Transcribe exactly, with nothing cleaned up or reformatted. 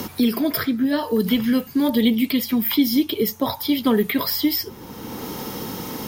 Il contribua au développement de l'éducation physique et sportive dans le cursus.